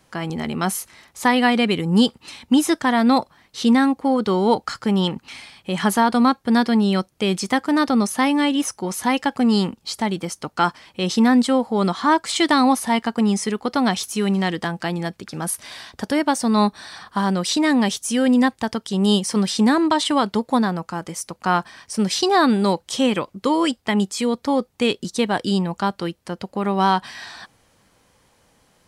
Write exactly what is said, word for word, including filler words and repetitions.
回になります。災害レベルに、自らの避難行動を確認、えー、ハザードマップなどによって自宅などの災害リスクを再確認したりですとか、えー、避難情報の把握手段を再確認することが必要になる段階になってきます。例えばその、あの避難が必要になった時にその避難場所はどこなのかですとか、その避難の経路、どういった道を通っていけばいいのかといったところは